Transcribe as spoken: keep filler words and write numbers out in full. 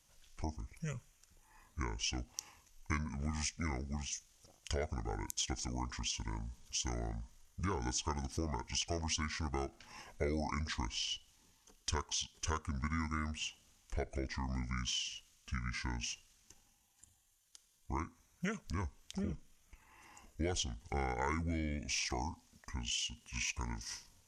Perfect. Yeah. Yeah, so, and we're just, you know, we're just talking about it, stuff that we're interested in. So, um, yeah, that's kind of the format. Just conversation about our interests. Tech, tech and video games, pop culture, movies, T V shows. Right? Yeah. Yeah, cool. Yeah. Well, awesome. Uh, I will start, because it just kind of